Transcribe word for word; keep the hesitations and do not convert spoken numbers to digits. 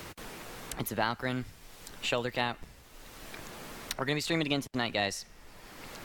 It's a Valkyrin, shoulder cap. We're going to be streaming again tonight, guys.